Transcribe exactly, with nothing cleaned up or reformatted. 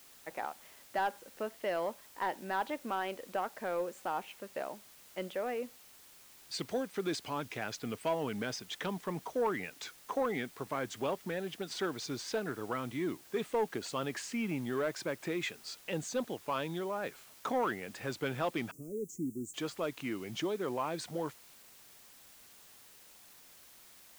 checkout. That's fulfill at magicmind.co slash fulfill. Enjoy. Support for this podcast and the following message come from Corient. Corient provides wealth management services centered around you. They focus on exceeding your expectations and simplifying your life. Corient has been helping high achievers just like you enjoy their lives more